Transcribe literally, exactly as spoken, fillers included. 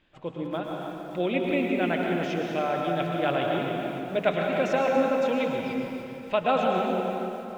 τμήμα, πολύ πριν την ανακοίνωση ότι θα γίνει αυτή η αλλαγή, μεταφερθήκαν σε άλλα τμήματα της Ολύμπιους. Φαντάζομαι